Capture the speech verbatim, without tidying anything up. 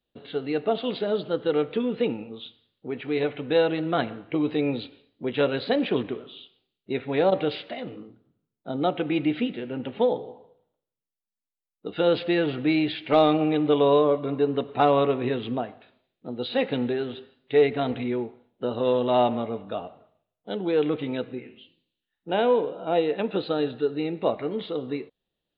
So the Apostle says that there are two things which we have to bear in mind, two things which are essential to us if we are to stand and not to be defeated and to fall. The first is, be strong in the Lord and in the power of his might. And the second is, take unto you the whole armor of God. And we are looking at these. Now, I emphasized the importance of the